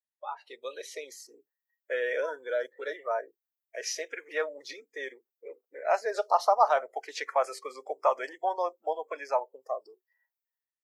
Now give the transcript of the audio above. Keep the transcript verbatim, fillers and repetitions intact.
Parque, Evanescence, é, Angra e por aí vai. Aí sempre via o dia inteiro. Eu, às vezes eu passava raiva porque tinha que fazer as coisas no computador. Ele mono, monopolizava o computador.